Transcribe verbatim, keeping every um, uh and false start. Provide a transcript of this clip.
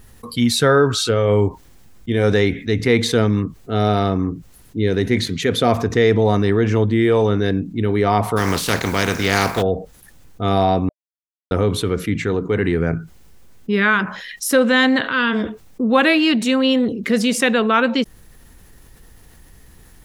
key serve. So, you know, they, they take some, um, you know, they take some chips off the table on the original deal. And then, you know, we offer them a second bite at the apple, um, in the hopes of a future liquidity event. Yeah. So then, um, what are you doing? Because you said a lot of these